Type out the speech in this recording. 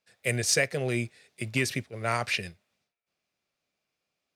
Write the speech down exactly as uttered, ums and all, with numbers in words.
And then secondly, it gives people an option.